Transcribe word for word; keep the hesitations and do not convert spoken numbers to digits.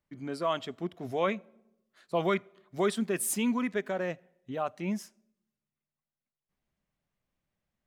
Dumnezeu a început cu voi? Sau voi, voi sunteți singurii pe care i-a atins?